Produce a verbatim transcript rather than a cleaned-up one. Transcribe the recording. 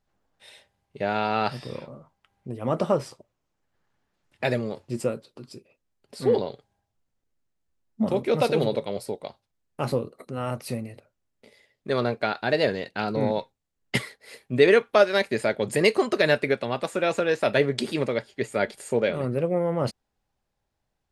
いやー、あとは、ヤマトハウス。あ、でも、実はちょっとつい。うん。そうなの？まあ、東京まあそこそこ。建物とかもそうか。あ、そうだ。あ、強いね。でもなんか、あれだよね。あうん。の、デベロッパーじゃなくてさ、こう、ゼネコンとかになってくると、またそれはそれでさ、だいぶ激務とか聞くしさ、きつそうだよね。あ、ゼロコンはまあ、